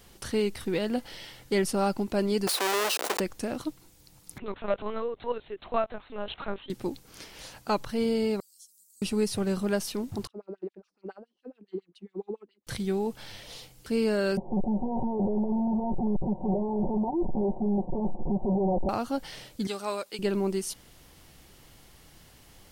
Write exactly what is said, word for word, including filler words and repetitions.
très cruelle, et elle sera accompagnée de son ange protecteur. Donc ça va tourner autour de ces trois personnages principaux. Après, jouer sur les relations entre les trios. Après, euh, il y aura également des